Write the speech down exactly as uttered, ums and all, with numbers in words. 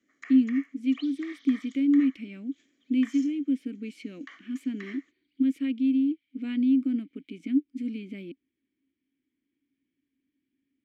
इं जिगुजौ स्निजिदाइन मायथाइयाव नैजिब्रै बोसोर बैसोआव हासानआ मोसागिरि वाणी गणपतिजों जुलि जायो।